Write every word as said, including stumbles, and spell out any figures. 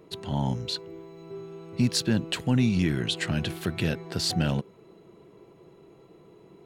his palms. He'd spent twenty years trying to forget the smell